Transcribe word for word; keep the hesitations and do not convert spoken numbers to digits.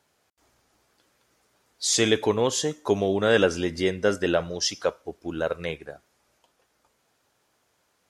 Se le conoce como una de las leyendas de la música popular negra.